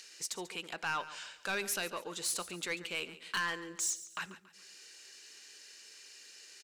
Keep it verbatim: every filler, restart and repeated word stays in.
is talking about going sober or just stopping drinking, and I'm